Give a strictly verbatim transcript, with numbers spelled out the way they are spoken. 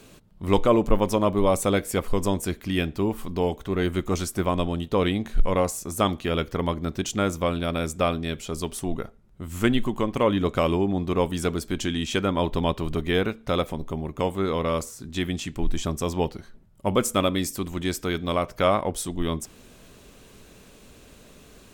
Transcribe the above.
W lokalu prowadzona była selekcja wchodzących klientów, do której wykorzystywano monitoring oraz zamki elektromagnetyczne zwalniane zdalnie przez obsługę. W wyniku kontroli lokalu mundurowi zabezpieczyli siedem automatów do gier, telefon komórkowy oraz dziewięć i pół tysiąca złotych. Obecna na miejscu dwudziestojednolatka obsługująca